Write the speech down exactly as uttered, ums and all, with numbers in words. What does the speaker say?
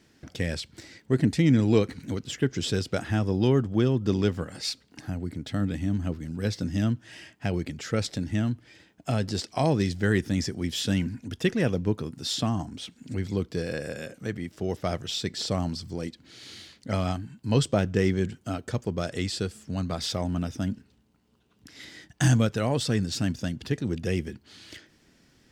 Cast. We're continuing to look at what the Scripture says about how the Lord will deliver us, how we can turn to Him, how we can rest in Him, how we can trust in Him, uh, just all these very things that we've seen, particularly out of the book of the Psalms. We've looked at maybe four, five, or six Psalms of late, uh, most by David, a couple by Asaph, one by Solomon, I think. But they're all saying the same thing, particularly with David.